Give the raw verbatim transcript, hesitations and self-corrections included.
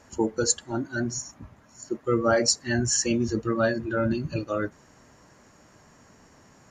focused on unsupervised and semi-supervised learning algorithms.